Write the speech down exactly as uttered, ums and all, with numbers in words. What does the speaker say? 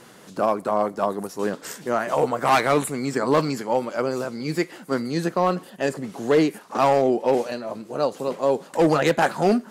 Dog, dog, dog, and whistle. You know, you're like, oh my god, I gotta listen to music. I love music. Oh my, I'm gonna have music. I'm gonna have music on, and it's gonna be great. Oh, oh, and um, what else? What else? Oh, oh, when I get back home,